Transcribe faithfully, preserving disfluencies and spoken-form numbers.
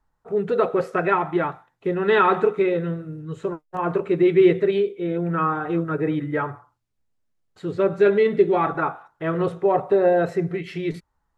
appunto da questa gabbia, che non è altro che, non, non sono altro che dei vetri e una, e una griglia. Sostanzialmente, guarda, è uno sport eh, semplicissimo,